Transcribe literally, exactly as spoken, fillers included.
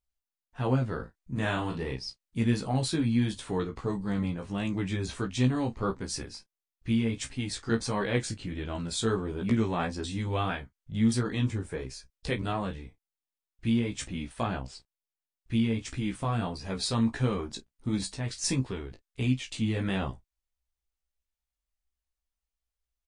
However, nowadays, it is also used for the programming of languages for general purposes. P H P scripts are executed on the server that utilizes U I, user interface, technology. P H P files. P H P files have some codes, whose texts include H T M L,